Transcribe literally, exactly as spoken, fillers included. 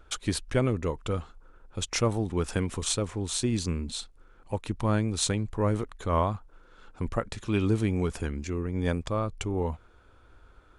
His piano doctor has travelled with him for several seasons, occupying the same private car and practically living with him during the entire tour.